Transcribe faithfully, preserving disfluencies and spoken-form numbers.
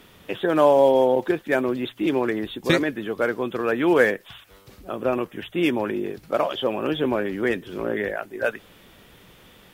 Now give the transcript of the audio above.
e sono, questi hanno gli stimoli, sicuramente sì. Giocare contro la Juve avranno più stimoli, però insomma noi siamo la Juventus, non è che al di là di